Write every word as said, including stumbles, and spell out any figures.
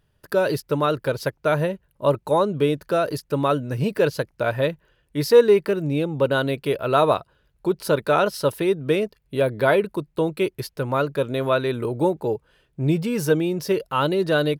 का इस्तेमाल कर सकता है और कौन बेंत का इस्तेमाल नहीं कर सकता है, इसे लेकर नियम बनाने के अलावा कुछ सरकार सफेद बेंत या गाइड कुत्तों के इस्तेमाल करने वाले लोगों को निजी जमीन से आने जाने